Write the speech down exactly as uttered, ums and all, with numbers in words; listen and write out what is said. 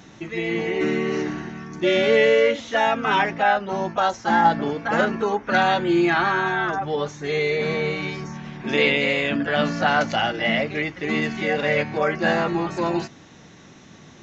Deixa marca no passado, tanto pra mim a vocês. Lembranças alegres e tristes recordamos com